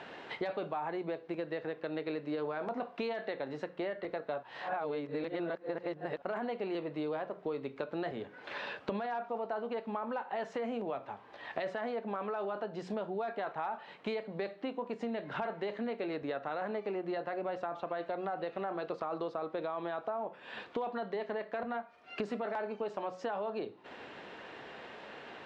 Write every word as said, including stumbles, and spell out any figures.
या कोई बाहरी व्यक्ति के देख रेख करने के लिए दिया हुआ है, मतलब केयर टेकर, जिसे केयर टेकर का रहने के लिए भी दिया हुआ है, तो कोई दिक्कत नहीं है। तो मैं आपको बता दूं कि एक मामला ऐसे ही हुआ था, ऐसा ही एक मामला हुआ था जिसमें हुआ क्या था कि एक व्यक्ति को किसी ने घर देखने के लिए दिया था, रहने के लिए दिया था कि भाई साफ सफाई करना, देखना, मैं तो साल दो साल पे गाँव में आता हूँ, तो अपना देख रेख करना, किसी प्रकार की कोई समस्या होगी